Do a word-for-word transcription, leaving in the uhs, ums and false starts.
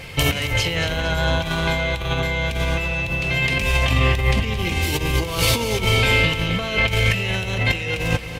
你有外久毋捌听着